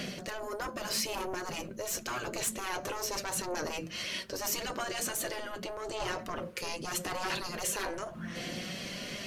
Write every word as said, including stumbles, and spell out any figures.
del mundo, pero sí en Madrid. Es todo lo que es teatro se basa en Madrid. Entonces sí lo podrías hacer el último día porque ya estarías regresando.